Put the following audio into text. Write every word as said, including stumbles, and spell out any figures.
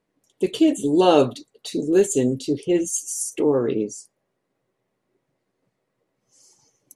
The kids loved to listen to his stories.